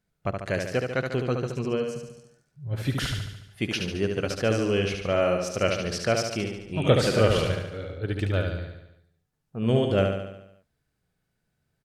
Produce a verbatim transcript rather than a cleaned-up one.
подкастер, как твой подкаст называется? Фикшн. Фикшн, где ты рассказываешь про страшные сказки. Ну, и как страшные, оригинальные. Ну, да.